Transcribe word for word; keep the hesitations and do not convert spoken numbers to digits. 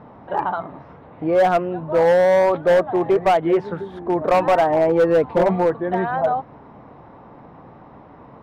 ये हम दो दो टूटी बाजी स्कूटरों पर आए हैं, ये देखें।